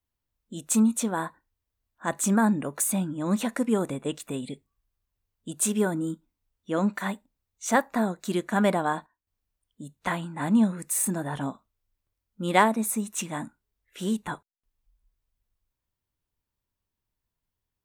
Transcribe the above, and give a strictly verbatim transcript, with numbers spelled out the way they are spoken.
いちにちははちまんろくせんよんひゃくびょうでできている。いちびょうによんかいシャッターを切るカメラは一体何を映すのだろう。ミラーレス一眼フィート。